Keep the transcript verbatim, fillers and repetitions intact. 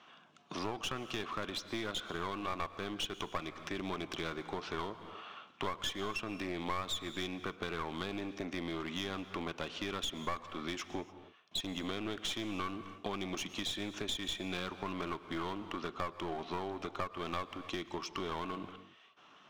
Δόξαν και ευχαριστίας χρεών αναπέμψε το πανικτήρμον Τριαδικό Θεό, το αξιώσαντι ημάς ειδήν πεπεραιωμένην την δημιουργίαν του μεταχείρα συμπάκτου δίσκου, συγκειμένου εξύμνων, όν η μουσική σύνθεση συνέργων μελοποιών του δεκάτου ογδόου, δεκάτου ενάτου και εικοστού αιώνων,